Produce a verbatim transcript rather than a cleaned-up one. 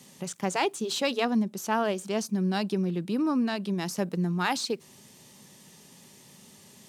рассказать. И еще Ева написала известную многим и любимую многими, особенно Машей,